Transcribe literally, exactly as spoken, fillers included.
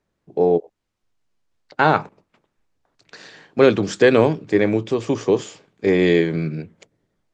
O, ah, bueno, el tungsteno tiene muchos usos. Eh,